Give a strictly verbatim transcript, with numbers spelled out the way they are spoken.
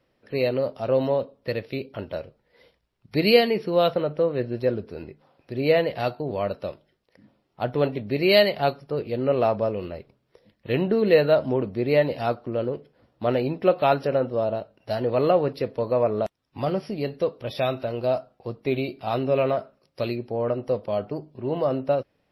క్రియను అరోమోథెరపీ అంటారు. బిర్యానీ సువాసనతో వెదజల్లుతుంది. బిర్యానీ ఆకు వాడతాం. అటువంటి బిర్యానీ ఆకుతో ఎన్నో లాభాలు ఉన్నాయి. రెండు లేదా మూడు బిర్యానీ ఆకులను మన ఇంట్లో కాల్చడం ద్వారా దానివల్ల వచ్చే పొగ వల్ల మనసు ఎంతో ప్రశాంతంగా, ఒత్తిడి, ఆందోళన తొలగిపోవడంతో పాటు రూమ్ అంతా